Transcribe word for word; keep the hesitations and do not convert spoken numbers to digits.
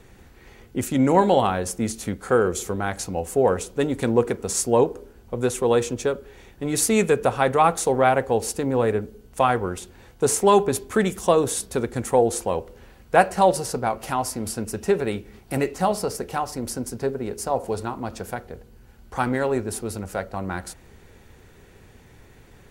If you normalize these two curves for maximal force, then you can look at the slope of this relationship, and you see that the hydroxyl radical stimulated fibers, the slope is pretty close to the control slope. That tells us about calcium sensitivity, and it tells us that calcium sensitivity itself was not much affected. Primarily, this was an effect on max.